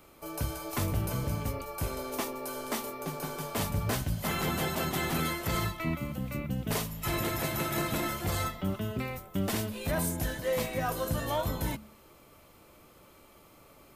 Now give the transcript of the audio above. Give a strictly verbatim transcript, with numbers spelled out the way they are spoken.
Yesterday I was alone.